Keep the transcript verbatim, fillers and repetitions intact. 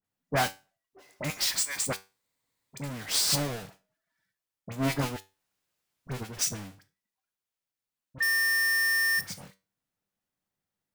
that anxiousness that's in your soul. And we go through this thing.